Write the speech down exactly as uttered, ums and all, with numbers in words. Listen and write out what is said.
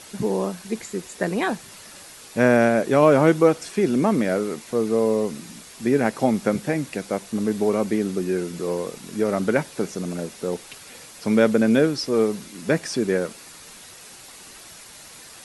på riksutställningar? Eh, ja, jag har ju börjat filma mer för att det är det här content-tänket att man vill både ha bild och ljud och göra en berättelse när man är ute. Och som webben är nu så växer ju det